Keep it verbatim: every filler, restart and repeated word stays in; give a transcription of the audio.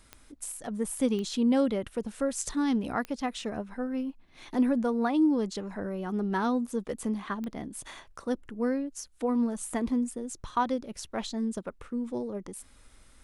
of the city, she noted for the first time the architecture of Hurry and heard the language of Hurry on the mouths of its inhabitants, clipped words, formless sentences, potted expressions of approval or dis-